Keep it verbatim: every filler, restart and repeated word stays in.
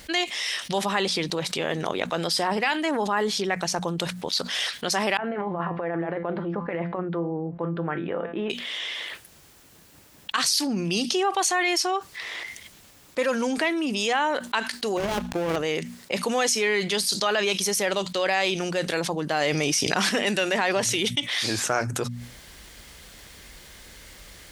vos vas a elegir tu vestido de novia. Cuando seas grande, vos vas a elegir la casa con tu esposo. Cuando seas grande, vos vas a poder hablar de cuántos hijos querés con tu, con tu marido. Y asumí que iba a pasar eso, pero nunca en mi vida actué acorde. Es como decir, yo toda la vida quise ser doctora y nunca entré a la facultad de medicina. ¿Entendés? Algo así. Exacto.